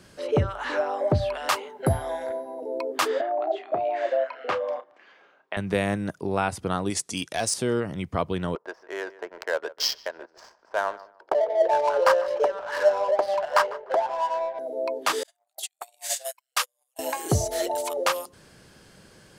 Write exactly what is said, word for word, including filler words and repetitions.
Feel a house right now. Would you even know? And then, last but not least, de-esser, and you probably know what this is, taking care of the ch and the sounds.